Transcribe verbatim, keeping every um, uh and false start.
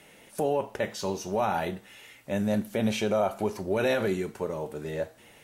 four pixels wide, and then finish it off with whatever you put over there.